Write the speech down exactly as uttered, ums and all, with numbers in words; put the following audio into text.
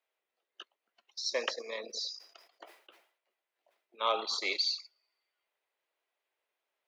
sentiments analysis